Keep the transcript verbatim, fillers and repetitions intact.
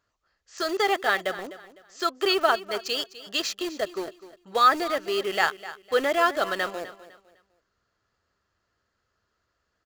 సుందరకాండము సుగ్రీవాజ్ఞచే గిష్కింధకు వానర వీరుల పునరాగమనము.